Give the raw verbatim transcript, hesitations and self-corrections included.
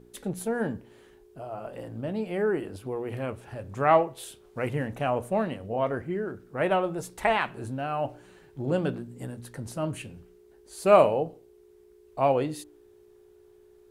It's concern uh, in many areas where we have had droughts, right here in California, water here, right out of this tap is now limited in its consumption. So, always